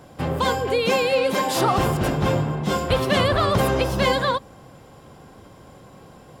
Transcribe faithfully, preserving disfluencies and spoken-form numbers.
Von diesem Schuft. Ich will raus, ich will raus.